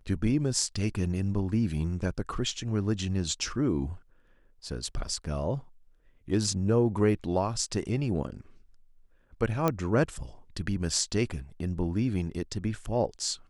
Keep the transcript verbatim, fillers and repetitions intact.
To be mistaken in believing that the Christian religion is true, says Pascal, is no great loss to anyone. But how dreadful to be mistaken in believing it to be false!